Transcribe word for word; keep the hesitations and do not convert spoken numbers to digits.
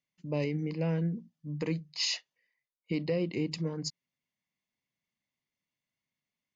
by Milan Brich. He died eight months